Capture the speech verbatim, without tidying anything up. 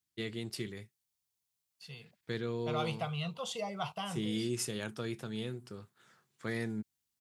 y aquí en Chile. Sí. Pero... Pero avistamientos sí hay bastante. Sí, sí hay harto avistamiento. Pueden